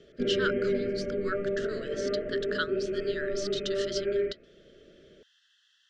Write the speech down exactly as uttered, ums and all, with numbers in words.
Chuck holds the work truest that comes the nearest to fitting it.